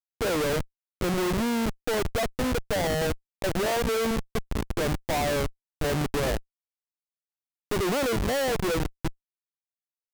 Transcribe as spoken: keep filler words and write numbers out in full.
sail and were used for ducking the fall of well-known gunfire from the west. For the winning Mad